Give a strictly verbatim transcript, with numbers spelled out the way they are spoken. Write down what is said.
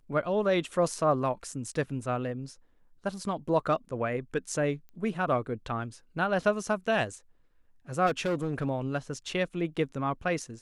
Where old age frosts our locks and stiffens our limbs, let us not block up the way, but say, we had our good times, now let others have theirs. As our children come on, let us cheerfully give them our places,